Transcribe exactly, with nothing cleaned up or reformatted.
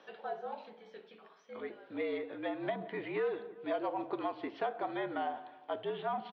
trois ans, c'était ce petit corset. Oui, mais, mais même plus vieux. Mais alors on commençait ça quand même à, à deux ans,